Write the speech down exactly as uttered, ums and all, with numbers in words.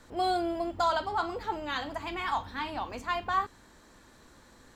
มึงมึงโตแล้วปะวะมึงทำงานแล้วมึงจะให้แม่ออกให้หรอไม่ใช่ปะ